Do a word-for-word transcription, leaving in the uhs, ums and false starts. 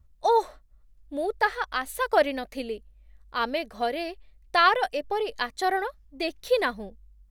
ଓଃ, ମୁଁ ତାହା ଆଶା କରିନଥିଲି। ଆମେ ଘରେ ତା'ର ଏପରି ଆଚରଣ ଦେଖିନାହୁଁ।